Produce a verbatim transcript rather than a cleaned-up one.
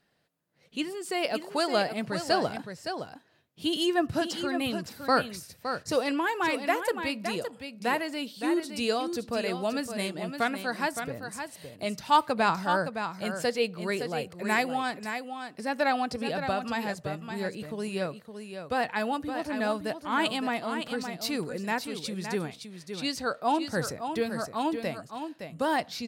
He doesn't say he Aquila, doesn't say and, Aquila Priscilla. and Priscilla. He even puts he her even name puts her first. first. So in my mind, so in that's, my a mind that's a big deal. That is a huge, is a deal, huge to put deal a woman's to put name, a woman's in, front name in front of her husband and talk about, and her, talk about her in such a great such light. A great and I want, and I want, it's not that I want to be above my husband. We are equally yoked. But I want people to know that I am my own person too, and that's what she was doing. She is her own person, doing her own thing. But she's